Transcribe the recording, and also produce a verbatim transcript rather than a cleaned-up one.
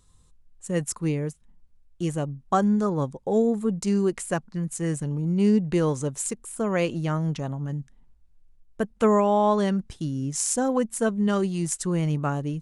said Squeers, "is a bundle of overdue acceptances and renewed bills of six or eight young gentlemen. But they're all M Ps, so it's of no use to anybody.